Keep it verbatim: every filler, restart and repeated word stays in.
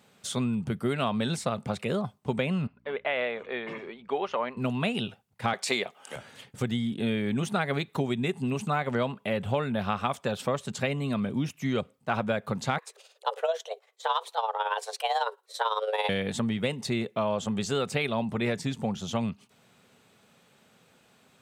sådan begynder at melde sig et par skader på banen af øh, i gåseøjne normal karakter. Ja. Fordi øh, nu snakker vi ikke covid nitten, nu snakker vi om, at holdene har haft deres første træninger med udstyr, der har været kontakt. Og pludselig så opstår der altså skader, som, øh, som vi er vant til, og som vi sidder og taler om på det her tidspunkt i sæsonen.